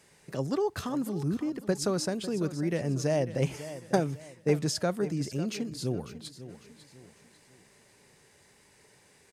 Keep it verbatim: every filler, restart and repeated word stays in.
a little convoluted, but so essentially with Rita and Zed, they have they've discovered these ancient Zords.